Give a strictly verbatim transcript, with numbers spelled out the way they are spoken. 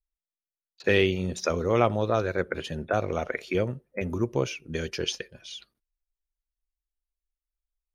Se instauró la moda de representar la región en grupos de ocho escenas.